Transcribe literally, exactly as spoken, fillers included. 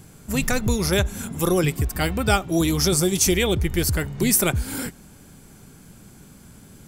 Вы как бы уже в ролике, как бы, да. Ой, уже завечерело, пипец, как быстро.